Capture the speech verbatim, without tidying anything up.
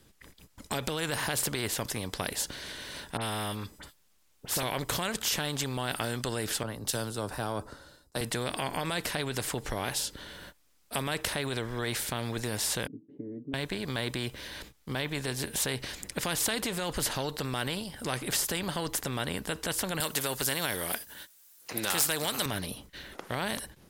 I believe there has to be something in place. Um, so I'm kind of changing my own beliefs on it in terms of how they do it. I'm okay with the full price. I'm okay with a refund within a certain period. Maybe, maybe, maybe there's, see, if I say developers hold the money, like if Steam holds the money, that that's not going to help developers anyway, right? No. Because they want the money, right?